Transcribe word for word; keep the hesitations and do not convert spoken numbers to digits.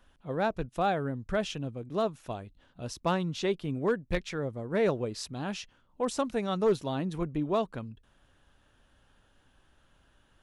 A rapid-fire impression of a glove fight, a spine-shaking word picture of a railway smash, or something on those lines would be welcomed.